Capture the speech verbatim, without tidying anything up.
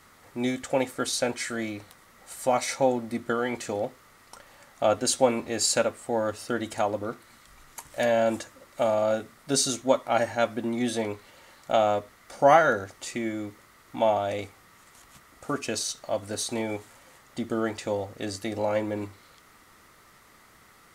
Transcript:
new twenty-first century flash hole deburring tool. Uh, this one is set up for thirty caliber, and uh, this is what I have been using uh, prior to my purchase of this new deburring tool, is the Lineman